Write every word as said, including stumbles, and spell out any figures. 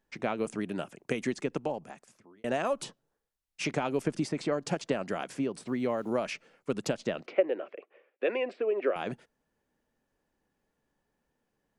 Chicago three to nothing. Patriots get the ball back. Three and out. Chicago fifty-six-yard touchdown drive. Fields three-yard rush for the touchdown. ten to nothing. Then the ensuing drive.